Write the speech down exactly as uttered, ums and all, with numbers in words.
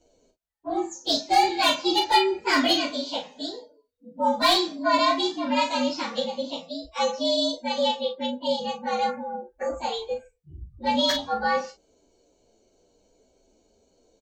હું સ્પીકર રાખીને પણ સાંભળી નથી શકતી, મોબાઈલ દ્વારા બી હમણાં તને સાંભળી નથી શકતી. આજે મારી આ ટ્રીટમેન્ટ થઈ એના દ્વારા હું બહુ સારી રીતે મને અવાજ